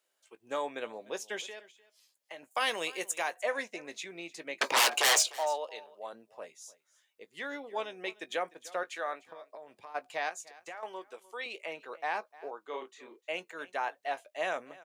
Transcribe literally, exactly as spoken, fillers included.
with no minimum listenership. And finally, it's got everything that you need to make a podcast all in one place. If you want to make the jump and start your own, own podcast, download the free Anchor app or go to anchor dot f m